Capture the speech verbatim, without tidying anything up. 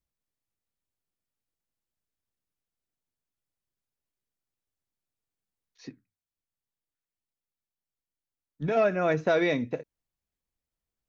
Sí. No, no, está bien.